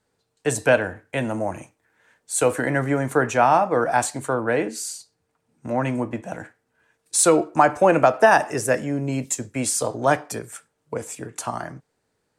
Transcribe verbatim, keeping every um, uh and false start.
is better in the morning. So if you're interviewing for a job or asking for a raise, morning would be better. So my point about that is that you need to be selective with your time.